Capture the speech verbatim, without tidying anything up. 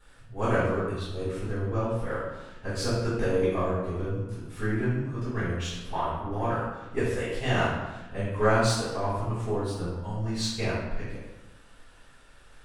Whatever is made for their welfare, except that they are given the freedom of the range to find water, if they can, and grass that often affords them only scant picking.